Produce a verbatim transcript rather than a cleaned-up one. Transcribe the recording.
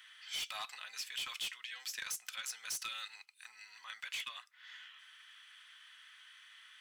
Starten eines Wirtschaftsstudiums, die ersten drei Semester in, in meinem Bachelor.